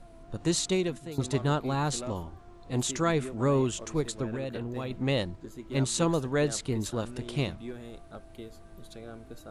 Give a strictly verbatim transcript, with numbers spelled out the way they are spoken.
But this state of things did not last long, and strife rose twixt the red and white men, and some of the redskins left the camp.